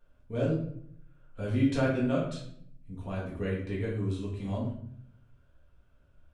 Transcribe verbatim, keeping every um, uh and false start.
Well, have you tied the knot?" inquired the grave digger, who was looking on.